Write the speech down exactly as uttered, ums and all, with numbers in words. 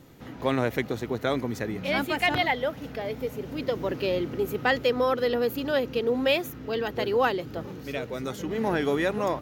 con los efectos secuestrados en comisaría. Es decir, cambia la lógica de este circuito, porque el principal temor de los vecinos es que en un mes vuelva a estar igual esto. Mira, cuando asumimos el gobierno,